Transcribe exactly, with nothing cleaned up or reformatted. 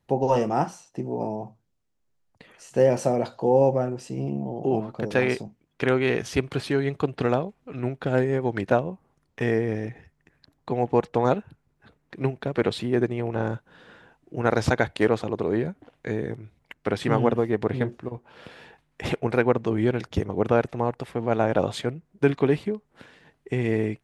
poco de más, tipo, si te haya pasado las copas, algo así, o, o Uf, nunca te ¿cachai? pasó. Creo que siempre he sido bien controlado, nunca he vomitado eh, como por tomar, nunca, pero sí he tenido una, una resaca asquerosa el otro día. eh, pero sí me Mm, acuerdo que, por mm, ejemplo, un recuerdo vivo en el que me acuerdo de haber tomado harto fue para la graduación del colegio, eh,